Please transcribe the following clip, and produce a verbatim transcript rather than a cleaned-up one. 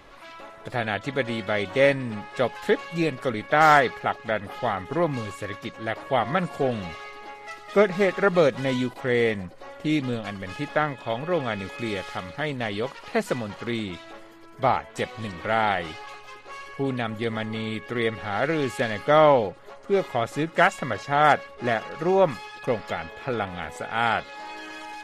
ประธานาธิบดีไบเดนจบทริปเยือนเกาหลีใต้ผลักดันความร่วมมือเศรษฐกิจและความมั่นคงเกิดเหตุระเบิดในยูเครนที่เมืองอันเป็นที่ตั้งของโรงงานนิวเคลียร์ทำให้นายกเทศมนตรีบาดเจ็บหนึ่งรายผู้นำเยอรมนีเตรียมหารือเซเนกัลเพื่อขอซื้อก๊าซธรรมชาติและร่วมโครงการพลังงานสะอาด